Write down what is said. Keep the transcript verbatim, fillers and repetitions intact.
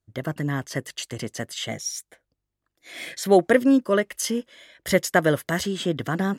devatenáct set čtyřicet šest. Svou první kolekci představil v Paříži dvanáctého